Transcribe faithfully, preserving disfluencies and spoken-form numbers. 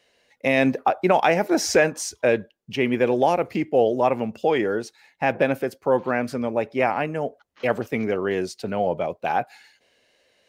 And, uh, you know, I have a sense, uh, Jamie, that a lot of people, a lot of employers have benefits programs and they're like, yeah, I know everything there is to know about that.